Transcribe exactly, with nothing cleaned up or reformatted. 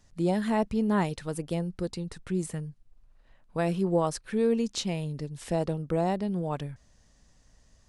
The unhappy knight was again put into prison, where he was cruelly chained and fed on bread and water.